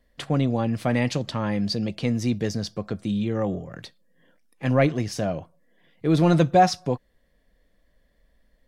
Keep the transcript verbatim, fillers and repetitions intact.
twenty-one Financial Times and McKinsey Business Book of the Year award. And rightly so. It was one of the best books